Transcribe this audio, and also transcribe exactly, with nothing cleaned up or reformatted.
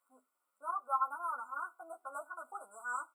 รอบร้อนนะเราเหรอฮะเป็นเน็ตไปเลยถ้ามันพูดอย่างนี้ฮะ